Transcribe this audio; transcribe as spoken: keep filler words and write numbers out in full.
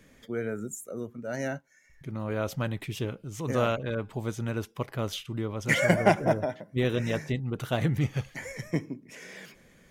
wo er da sitzt. Also von daher. Genau, ja, ist meine Küche. Das ist unser ja. äh, professionelles Podcast-Studio, was wir schon seit äh, mehreren Jahrzehnten betreiben hier.